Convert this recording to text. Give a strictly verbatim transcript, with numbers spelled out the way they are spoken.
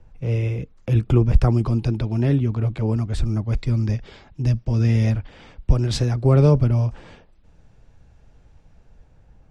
Eh, el club está muy contento con él. Yo creo que bueno que es una cuestión de, de poder ponerse de acuerdo, pero